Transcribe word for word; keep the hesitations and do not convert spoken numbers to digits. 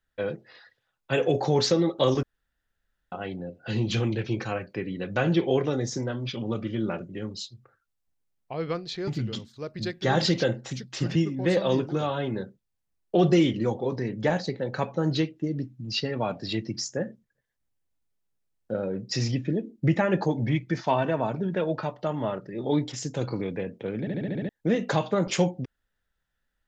Evet. Hani o korsanın alı aynı. Hani John Depp'in karakteriyle. Bence oradan esinlenmiş olabilirler, biliyor musun? Abi ben şey Çünkü hatırlıyorum. ge- Flappy Jack böyle küçük gerçekten ti- küçük çocuk bir tipi ve korsan değil değil alıklığı mi? aynı. O değil, yok o değil. Gerçekten Kaptan Jack diye bir şey vardı Jetix'te. Ee, çizgi film. Bir tane ko- büyük bir fare vardı, bir de o kaptan vardı. O ikisi takılıyordu hep böyle. Ve kaptan çok